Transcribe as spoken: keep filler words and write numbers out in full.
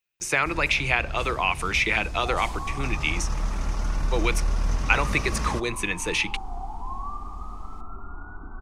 It sounded like she had other offers, she had other opportunities, but what's, I don't think it's coincidence that she